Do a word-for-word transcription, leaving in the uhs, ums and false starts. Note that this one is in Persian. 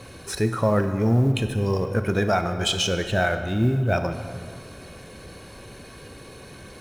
گفته کارل یونگ که تو ابتدای برنامه بهش اشاره کردی روانی